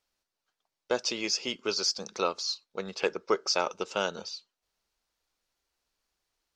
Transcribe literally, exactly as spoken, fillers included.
Better use heat-resistant gloves when you take the bricks out of the furnace.